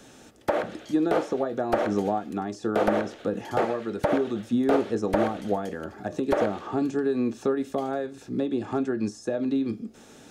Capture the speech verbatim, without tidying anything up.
You'll notice the white balance is a lot nicer on this, but however the field of view is a lot wider. I think it's a one hundred thirty-five, maybe one hundred seventy